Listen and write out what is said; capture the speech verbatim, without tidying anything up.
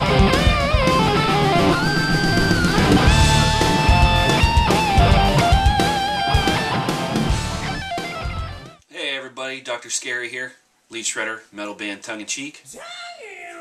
Hey everybody, Doctor Scary here, Lead Shredder, metal band Tongue in Cheek.